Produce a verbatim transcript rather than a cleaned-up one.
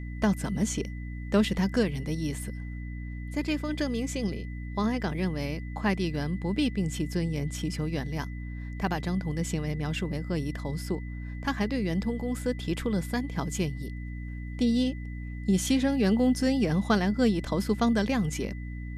到怎么写都是他个人的意思。在这封证明信里，王海港认为快递员不必摒弃尊严祈求原谅，他把张彤的行为描述为恶意投诉，他还对圆通公司提出了三条建议。第一，以牺牲员工尊严换来恶意投诉方的谅解，